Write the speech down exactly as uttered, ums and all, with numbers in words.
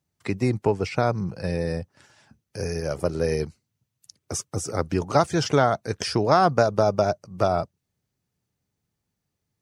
פקידים פה ושם, אבל אז, אז הביוגרפיה שלה קשורה ב, ב, ב, ב,